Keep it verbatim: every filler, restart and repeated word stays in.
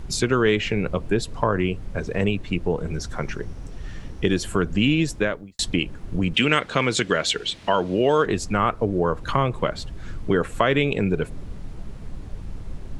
consideration of this party as any people in this country. It is for these that we speak. We do not come as aggressors. Our war is not a war of conquest. We are fighting in the defense